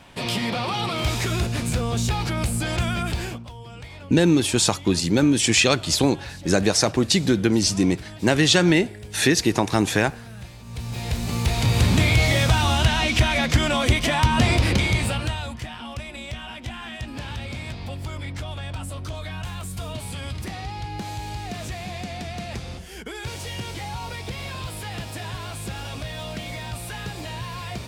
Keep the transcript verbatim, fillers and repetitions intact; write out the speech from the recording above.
Même M. Sarkozy, même M. Chirac, qui sont les adversaires politiques de, de mes idées, mais n'avaient jamais fait ce qu'il est en train de faire.